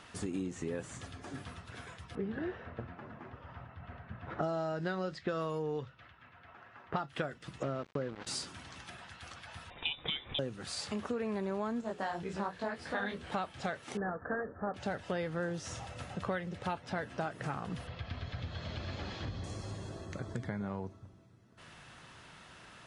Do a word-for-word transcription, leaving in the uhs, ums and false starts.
It's the easiest. Really? Uh, now let's go Pop-Tart uh, flavors. Flavors. Including the new ones at the Pop-Tart store? Current Pop-Tart. No, current Pop-Tart flavors, according to Pop Tart dot com. I think I know